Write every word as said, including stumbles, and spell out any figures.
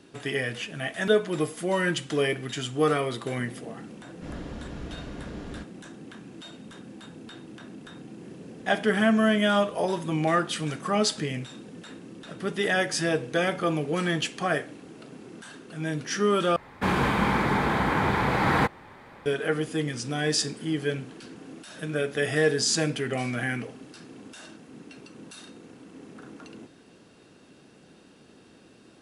at the edge, and I end up with a four inch blade, which is what I was going for. After hammering out all of the marks from the crosspeen, I put the axe head back on the one inch pipe and then true it up that everything is nice and even and that the head is centered on the handle.